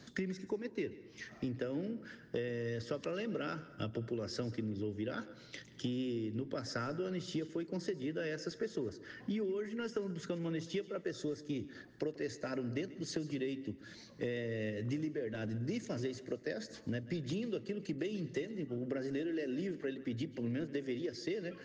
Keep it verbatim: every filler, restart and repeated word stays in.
crimes que cometeram. Então, é, só para lembrar a população que nos ouvirá, que no passado a anistia foi concedida a essas pessoas. E hoje nós estamos buscando uma anistia para pessoas que protestaram dentro do seu direito é, de liberdade de fazer esse protesto, né, pedindo aquilo que bem entendem. O brasileiro ele é livre para ele pedir, pelo menos deveria ser, né,